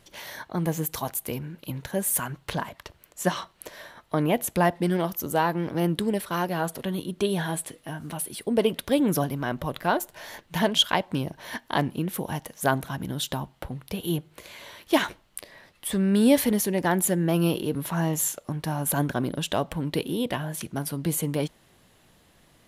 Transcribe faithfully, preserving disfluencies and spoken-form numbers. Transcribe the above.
und dass es trotzdem interessant bleibt. So, und jetzt bleibt mir nur noch zu sagen, wenn du eine Frage hast oder eine Idee hast, was ich unbedingt bringen soll in meinem Podcast, dann schreib mir an info at sandra Bindestrich staub punkt de. Ja, zu mir findest du eine ganze Menge ebenfalls unter sandra Bindestrich staub punkt de. Da sieht man so ein bisschen, wer ich